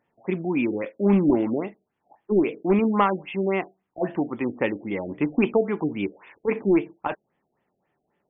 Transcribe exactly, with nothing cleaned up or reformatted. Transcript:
attribuire un nome e un'immagine al tuo potenziale cliente. Qui è proprio così, perché